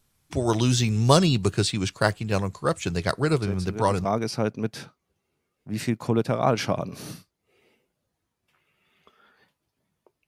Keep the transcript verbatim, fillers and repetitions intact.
people were losing money because he was cracking down on corruption. They got rid of him and they brought in. Die Frage ist halt mit wie viel Kollateralschaden.